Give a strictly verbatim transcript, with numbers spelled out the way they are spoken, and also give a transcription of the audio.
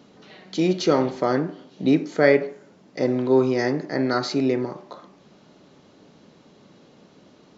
Chee Cheong Fun Deep Fried Ngoh Hiang and Nasi Lemak